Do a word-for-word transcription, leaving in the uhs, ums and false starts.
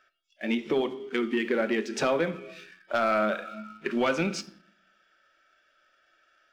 and he thought it would be a good idea to tell them. Uh, it wasn't.